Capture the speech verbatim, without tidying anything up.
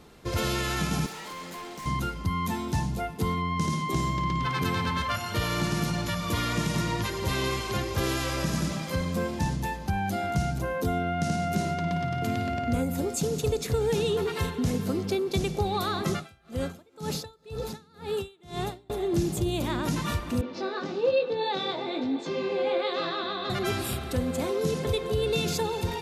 轻轻地吹，南风阵阵地刮，乐活多少变在人间，变在人间。庄稼一般的地里手，